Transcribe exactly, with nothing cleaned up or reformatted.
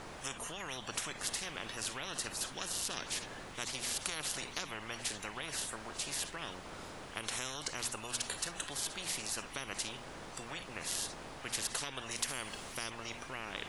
The quarrel betwixt him and his relatives was such that he scarcely ever mentioned the race from which he sprung, and held as the most contemptible species of vanity the weakness which is commonly termed family pride.